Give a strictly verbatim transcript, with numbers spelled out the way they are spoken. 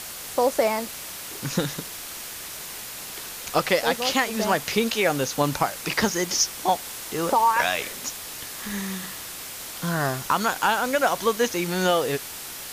Full sand. Okay, There's I can't use sand. my pinky on this one part because it just won't do it Thought. right. Uh, I'm not. I, I'm gonna upload this even though it.